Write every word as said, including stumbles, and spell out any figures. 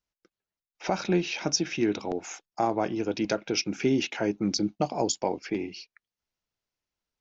Fachlich hat sie viel drauf, aber ihre didaktischen Fähigkeiten sind noch ausbaufähig.